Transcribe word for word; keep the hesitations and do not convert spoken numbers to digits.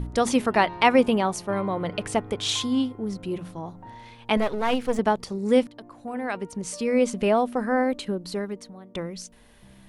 Dulce forgot everything else for a moment except that she was beautiful, and that life was about to lift a corner of its mysterious veil for her to observe its wonders.